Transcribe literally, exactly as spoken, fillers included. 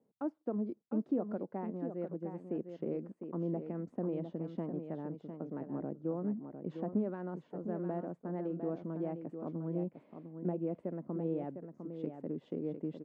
Azt tudom, hogy én ki akarok állni azért, hogy ez a szépség, ami nekem személyesen is ennyit jelent, az megmaradjon. És hát nyilván azt az ember aztán elég gyorsan, hogy elkezd tanulni, megérti ennek a mélyebb szükségszerűségét is.